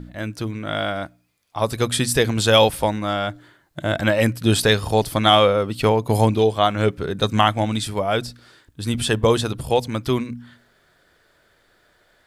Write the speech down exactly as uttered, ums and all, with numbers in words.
En toen uh, had ik ook zoiets tegen mezelf van... Uh, uh, en, en dus tegen God van nou, uh, weet je wel, ik wil gewoon doorgaan. Hup, dat maakt me allemaal niet zoveel uit. Dus niet per se boosheid op God. Maar toen